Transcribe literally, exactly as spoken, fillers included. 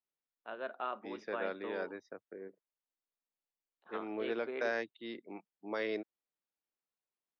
अगर आप बूझ बीस पाएँ डालिए तो आधे सफ़ेद। ये हाँ, मुझे एक पेड़ लगता है कि म महीन